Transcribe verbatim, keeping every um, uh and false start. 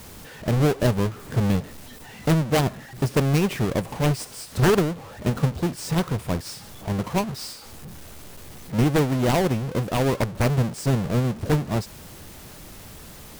and will ever commit. And that is the nature of Christ's total and complete sacrifice on the cross. May the reality of our abundant sin only point us